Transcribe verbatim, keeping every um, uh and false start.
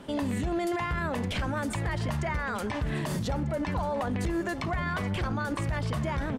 Zooming round, come on, smash it down. Jump and fall onto the ground, come on, smash it down.